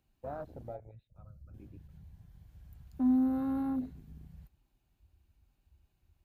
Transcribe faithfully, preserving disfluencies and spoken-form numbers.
Ya sebagai seorang pendidik. Hmm,